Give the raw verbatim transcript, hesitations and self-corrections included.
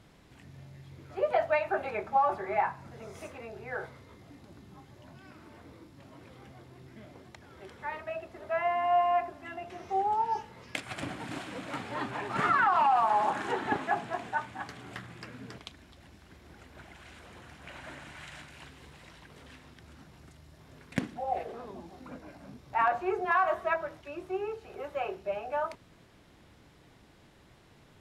She's just waiting for him to get closer, yeah, so she can kick it in gear. He's trying to make it to the back. Is he going to make it full? Oh! Now, she's not a separate species. She is a Bengal.